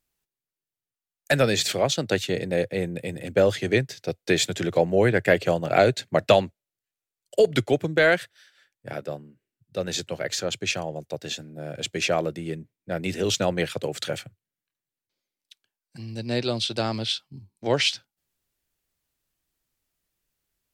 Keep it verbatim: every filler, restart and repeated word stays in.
En dan is het verrassend dat je in, de, in, in, in België wint. Dat is natuurlijk al mooi, daar kijk je al naar uit. Maar dan op de Koppenberg, ja, dan, dan is het nog extra speciaal. Want dat is een, een speciale die je nou, niet heel snel meer gaat overtreffen. En de Nederlandse dames, worst.